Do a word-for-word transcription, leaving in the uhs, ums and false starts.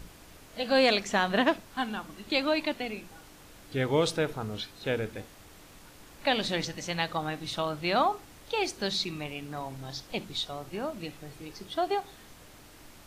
Εγώ η Αλεξάνδρα. Ανάποδα. Και εγώ η Κατερίνα. Και εγώ ο Στέφανος. Χαίρετε. Καλώς ορίσατε σε ένα ακόμα επεισόδιο. Και στο σημερινό μας επεισόδιο, διαφορετικό επεισόδιο,